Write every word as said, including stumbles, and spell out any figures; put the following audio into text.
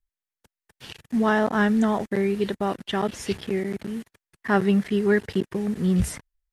While I'm not worried about job security, having fewer people means